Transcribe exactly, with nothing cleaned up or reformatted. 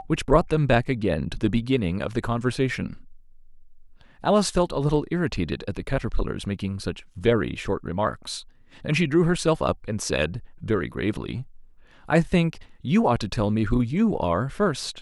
which brought them back again to the beginning of the conversation. Alice felt a little irritated at the caterpillars making such very short remarks, and she drew herself up and said, very gravely, "I think you ought to tell me who you are first."